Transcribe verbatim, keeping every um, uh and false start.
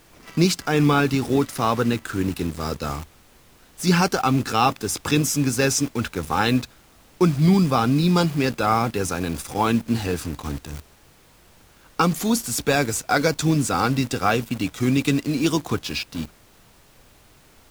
Nicht einmal die rotfarbene Königin war da. Sie hatte am Grab des Prinzen gesessen und geweint, und nun war niemand mehr da, der seinen Freunden helfen konnte. Am Fuß des Berges Agathon sahen die drei, wie die Königin in ihre Kutsche stieg.